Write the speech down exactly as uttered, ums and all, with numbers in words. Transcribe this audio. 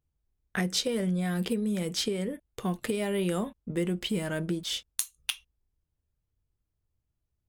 Acel nyanga ki mia acel pok ki aryo bedo pyera abic.